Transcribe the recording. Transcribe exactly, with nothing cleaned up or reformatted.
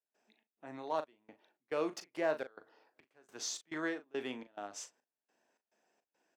and loving go together because the Spirit living in us